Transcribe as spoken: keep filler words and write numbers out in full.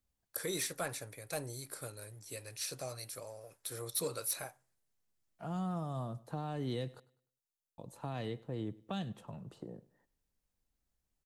可以是半成品，但你可能也能吃到那种就是做的菜。啊，它也可炒菜，也可以半成品。